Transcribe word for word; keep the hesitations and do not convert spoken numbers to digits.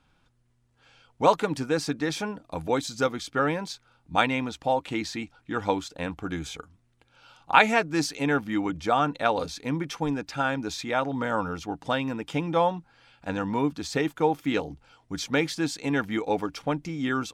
Welcome to this edition of Voices of Experience. My name is Paul Casey, your host and producer. I had this interview with John Ellis in between the time the Seattle Mariners were playing in the Kingdome and their move to Safeco Field, which makes this interview over twenty years